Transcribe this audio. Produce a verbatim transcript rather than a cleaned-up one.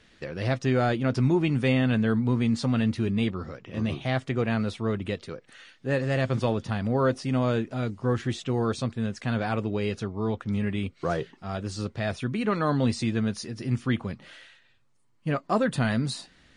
there. They have to, uh, you know, it's a moving van and they're moving someone into a neighborhood and mm-hmm. they have to go down this road to get to it. That that happens all the time. Or it's, you know, a, a grocery store or something that's kind of out of the way. It's a rural community. Right. Uh, this is a pass through, but you don't normally see them. It's, it's infrequent. You know, other times